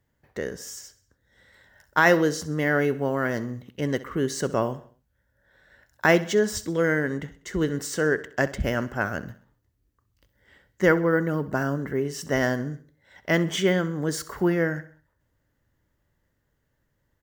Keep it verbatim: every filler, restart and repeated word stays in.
I was Mary Warren in the crucible. I just learned to insert a tampon. There were no boundaries then, and Jim was queer.